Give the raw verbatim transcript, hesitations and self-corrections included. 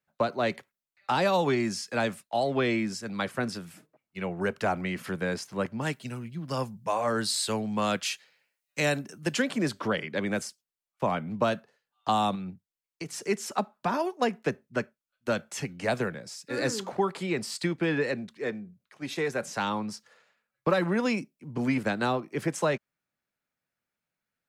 But like, I always, and I've always, and my friends have, you know, ripped on me for this. They're like, Mike, you know, you love bars so much. And the drinking is great. I mean, that's fun, but um, it's it's about like the the the togetherness. Mm. As quirky and stupid and and cliche as that sounds, but I really believe that. Now, if it's like